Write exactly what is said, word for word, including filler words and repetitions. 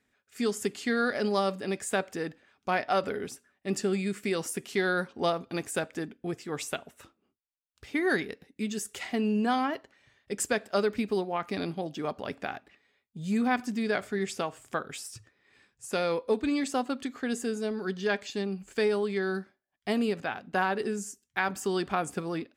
Feel secure and loved and accepted by others until you feel secure, loved, and accepted with yourself. Period. You just cannot expect other people to walk in and hold you up like that. You have to do that for yourself first. So opening yourself up to criticism, rejection, failure, any of that, that is absolutely positively